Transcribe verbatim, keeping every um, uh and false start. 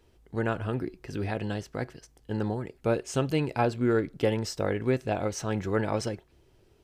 we're not hungry because we had a nice breakfast in the morning. But something as we were getting started with that I was telling Jordan, I was like,